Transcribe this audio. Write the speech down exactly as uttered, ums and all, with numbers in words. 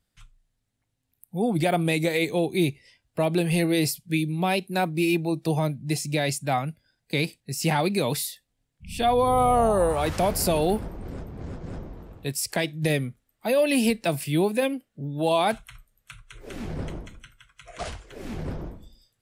Oh, we got a Mega A O E. Problem here is we might not be able to hunt these guys down. Okay, let's see how it goes. Shower! I thought so. Let's kite them. I only hit a few of them? What?